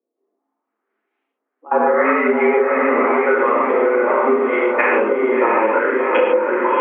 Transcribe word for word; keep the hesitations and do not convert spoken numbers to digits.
Librarian, you